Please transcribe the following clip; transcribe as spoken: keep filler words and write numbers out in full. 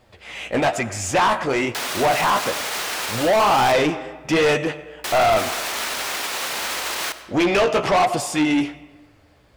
And that's exactly what happened. Why did um, we note the prophecy